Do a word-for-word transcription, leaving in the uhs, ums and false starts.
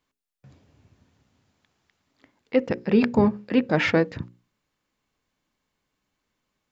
это рико рикошет